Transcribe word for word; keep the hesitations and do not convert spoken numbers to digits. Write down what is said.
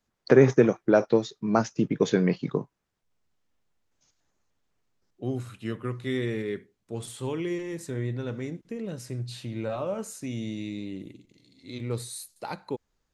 tres de los platos más típicos en México. Uf, yo creo que pozole se me viene a la mente, las enchiladas y, y los tacos.